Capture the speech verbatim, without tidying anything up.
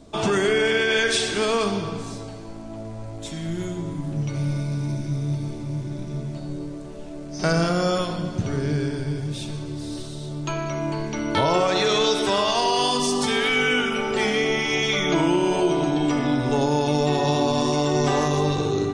Precious to me, how precious are your thoughts to me, oh Lord.